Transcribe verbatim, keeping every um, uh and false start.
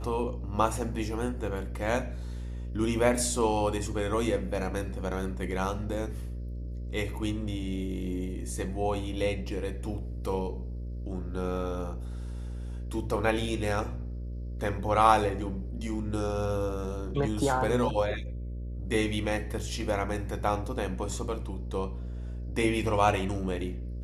ma semplicemente perché l'universo dei supereroi è veramente veramente grande e quindi se vuoi leggere tutto un, tutta una linea temporale di un, di un, di un Metti anni. supereroe devi metterci veramente tanto tempo e soprattutto devi trovare i numeri.